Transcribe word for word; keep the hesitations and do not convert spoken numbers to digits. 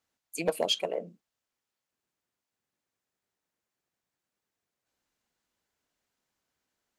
دي ما فيهاش كلام.